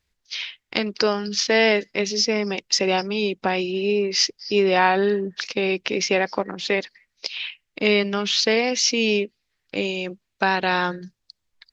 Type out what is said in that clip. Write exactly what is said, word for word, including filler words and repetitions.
Entonces, ese se me- sería mi país ideal que quisiera conocer. Eh, no sé si eh, para